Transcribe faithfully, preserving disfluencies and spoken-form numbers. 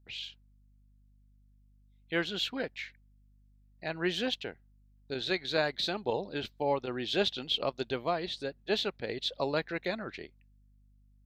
Here's a switch and resistor. The zigzag symbol is for the resistance of the device that dissipates electric energy.